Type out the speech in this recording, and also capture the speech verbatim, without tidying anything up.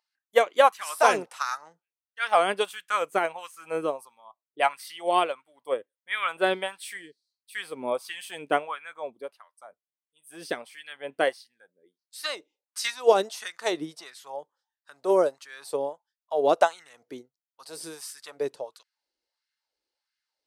要要挑战上堂，要挑战就去特战或是那种什么两栖蛙人部队，没有人在那边去去什么新训单位，那跟我不叫挑战，你只是想去那边带新人而已。所以其实完全可以理解说，很多人觉得说，哦，我要当一年兵，我就是时间被偷走。